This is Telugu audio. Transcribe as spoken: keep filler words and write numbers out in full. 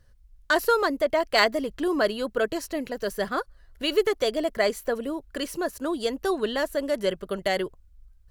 అసోమ్ అంతటా క్యాథలిక్లు మరియు ప్రొటెస్టంట్లతో సహా వివిధ తెగల క్రైస్తవులు క్రిస్మస్ను ఎంతో ఉల్లాసంగా జరుపుకుంటారు.